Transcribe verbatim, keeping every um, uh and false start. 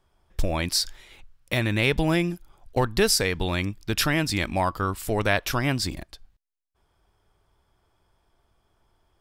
points and enabling or disabling the transient marker for that transient.